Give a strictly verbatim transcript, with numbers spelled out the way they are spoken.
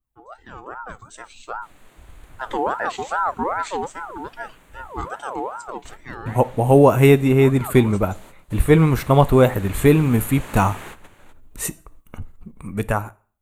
ما هو هي دي هي دي الفيلم بقى. الفيلم مش نمط واحد، الفيلم فيه بتاع بتاع